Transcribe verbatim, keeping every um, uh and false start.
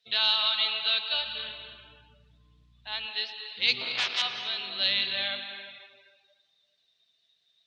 down in the gutter, and this pig came up and lay there